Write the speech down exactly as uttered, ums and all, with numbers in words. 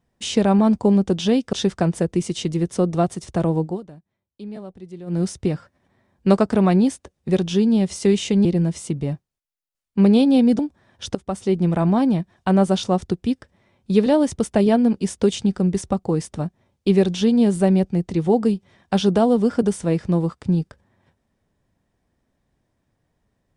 Общий роман «Комната Джейка» в конце тысяча девятьсот двадцать второго года имел определенный успех, но как романист Вирджиния все еще не уверена в себе. Мнение Медум, что в последнем романе она зашла в тупик, являлось постоянным источником беспокойства, и Вирджиния с заметной тревогой ожидала выхода своих новых книг.